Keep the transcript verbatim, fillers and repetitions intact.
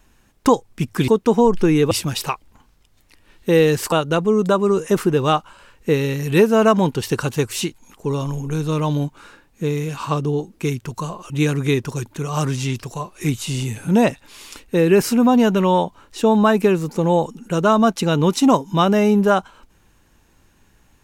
とびっくり。スコット・ホールといえばしました。えー、スカ ダブリューダブリューエフ では、えー、レーザーラモンとして活躍し、これはあのレーザーラモン、えー、ハードゲイとかリアルゲイとか言ってる アールジー とか エイチジー ですね。えー、レッスルマニアでのショーン・マイケルズとのラダーマッチが後のマネー・イン・ザ